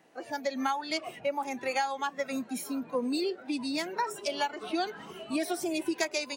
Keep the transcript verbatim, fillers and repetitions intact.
región del Maule hemos entregado más de veinticinco mil viviendas en la región y eso significa que hay